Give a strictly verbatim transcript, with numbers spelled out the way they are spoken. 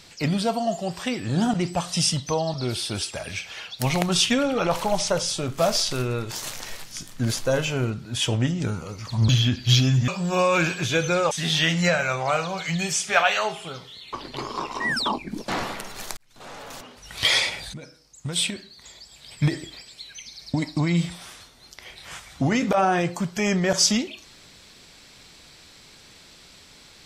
Et nous avons rencontré l'un des participants de ce stage. Bonjour monsieur, alors comment ça se passe euh, le stage sur Bille? Génial. Moi j'adore, c'est génial, vraiment une expérience. Monsieur, les... oui, oui, oui, ben écoutez, merci.